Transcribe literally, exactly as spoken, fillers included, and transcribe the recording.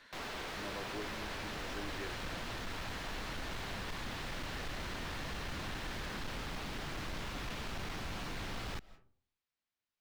новогодний фильм «Железный».